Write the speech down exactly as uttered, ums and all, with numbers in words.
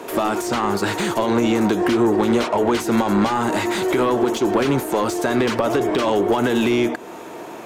Five times, eh, only in the groove when you're always in my mind, eh. Girl, what you waiting for? Standing by the door, wanna leave.